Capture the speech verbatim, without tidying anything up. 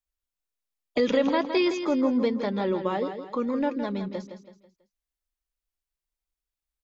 El remate es con un ventanal oval con una ornamentación.